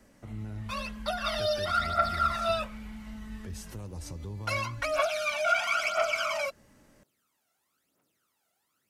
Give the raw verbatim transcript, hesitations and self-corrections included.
per strada Sadova